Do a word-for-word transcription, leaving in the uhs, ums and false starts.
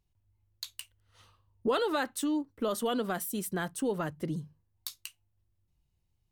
one over two plus one over six na two over three.